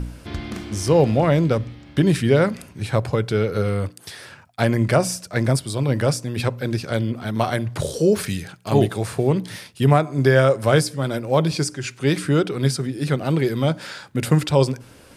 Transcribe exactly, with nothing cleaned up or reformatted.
So, moin, da bin ich wieder. Ich habe heute äh, einen Gast, einen ganz besonderen Gast, nämlich ich habe endlich einen, einmal einen Profi am oh. Mikrofon. Jemanden, der weiß, wie man ein ordentliches Gespräch führt und nicht so wie ich und André immer mit fünftausend